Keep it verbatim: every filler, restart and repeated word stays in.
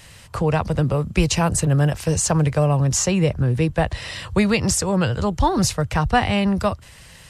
caught up with them, but it would be a chance in a minute for someone to go along and see that movie. But we went and saw him at Little Palms for a cuppa and got